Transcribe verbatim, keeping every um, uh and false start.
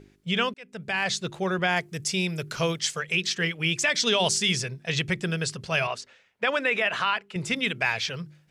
You don't get to bash the quarterback, the team, the coach for eight straight weeks, actually all season, as you picked them to miss the playoffs. Then when they get hot, continue to bash them.